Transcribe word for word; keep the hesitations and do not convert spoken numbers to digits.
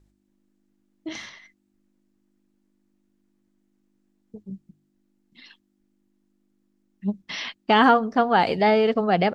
Không, không phải, đây không phải đáp